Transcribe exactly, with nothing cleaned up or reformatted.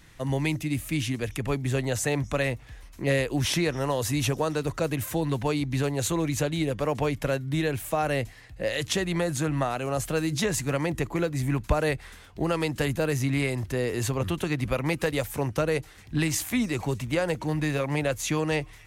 momenti difficili, perché poi bisogna sempre eh, uscirne, no? Si dice quando hai toccato il fondo poi bisogna solo risalire, però poi tra il dire e il fare eh, c'è di mezzo il mare. Una strategia sicuramente è quella di sviluppare una mentalità resiliente e soprattutto che ti permetta di affrontare le sfide quotidiane con determinazione